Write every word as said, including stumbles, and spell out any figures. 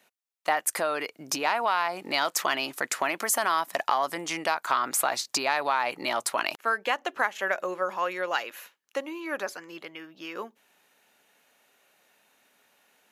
That's code D I Y nail twenty for twenty percent off at oliveandjune.com slash DIY nail20. Forget the pressure to overhaul your life. The new year doesn't need a new you.